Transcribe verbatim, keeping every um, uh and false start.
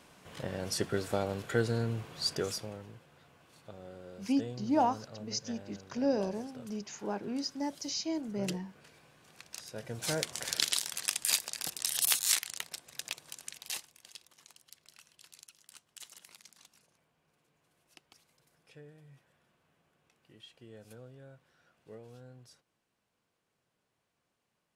And Cyprus Violent Prison, Steelstorm. Uh, Wit ljocht bestaat uit kleuren die het voor u net te zien binnen. Second pack. Okay. Kishki Amelia, Whirlwind.